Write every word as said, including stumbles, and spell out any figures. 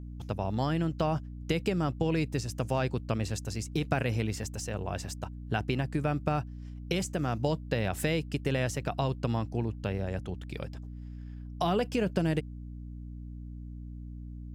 johtavaa mainontaa, tekemään poliittisesta vaikuttamisesta, siis epärehellisestä sellaisesta, läpinäkyvämpää, estämään botteja ja feikkitilejä sekä auttamaan kuluttajia ja tutkijoita. Allekirjoittaneiden